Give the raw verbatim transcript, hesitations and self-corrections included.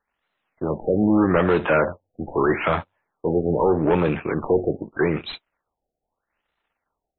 You know, then you remembered that Zarepha was an old woman who interpreted dreams.